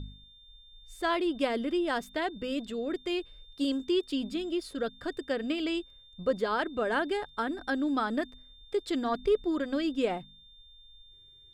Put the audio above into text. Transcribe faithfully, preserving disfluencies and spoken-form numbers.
साढ़ी गैलरी आस्तै बेजोड़ ते कीमती चीजें गी सुरक्खत करने लेई बजार बड़ा गै अनअनुमानत ते चनौतीपूर्ण होई गेआ ऐ।